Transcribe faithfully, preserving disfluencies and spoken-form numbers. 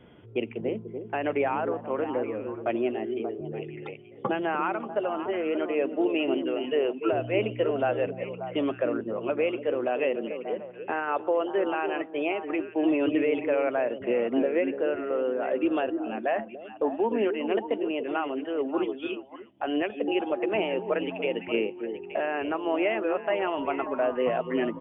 இருக்குது. அதனுடைய ஆர்வத்தோடு இந்த பணியை நான் செய்திருக்கிறேன். நான் ஆரம்பத்தில் வந்து என்னுடைய பூமி வந்து வந்து வேலிக்கருவலாக இருந்தது, சீமக்கருவல் சொல்லுவாங்க, வேலிக்கருவலாக இருந்தது. அப்போ வந்து நான் நினைச்சேன், ஏன் இப்படி பூமி வந்து வேலிக்கருவலாக இருக்கு, இந்த வேலிக்கருவல் அதிகமாக இருக்கிறதுனால பூமியுடைய நிலத்தடி நீர்லாம் வந்து உறிஞ்சி அந்த நிலத்தடி நீர் மட்டுமே குறைஞ்சிக்கிட்டே இருக்கு, நம்ம ஏன் விவசாயம் பண்ணக்கூடாது அப்படின்னு நினைச்சேன்.